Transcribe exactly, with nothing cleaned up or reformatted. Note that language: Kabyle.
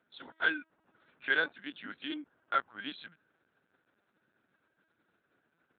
سمحل كرا فيديوتين أكو ذي سبت.